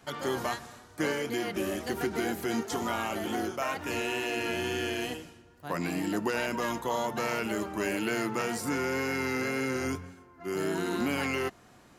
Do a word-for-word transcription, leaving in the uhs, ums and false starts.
Kuba, Kedi, Kefin, Chunga, le Bate. Prenez le web encore, le quai, le bazou.